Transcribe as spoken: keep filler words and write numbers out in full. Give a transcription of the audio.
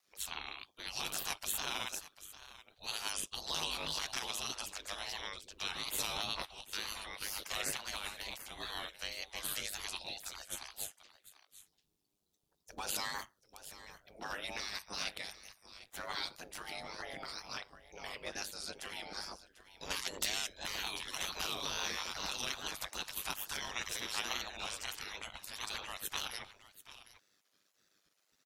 So, our next episode was a young Yakuza as the groomed dinosaur, um, as opposed to learning for the, the season as a whole, for instance. Was that, were you not like it throughout the dream? Were you not like, maybe this is a dream now? No, I did, no, I don't know why. I was like, to put the stuff through, and I think it was just under its time.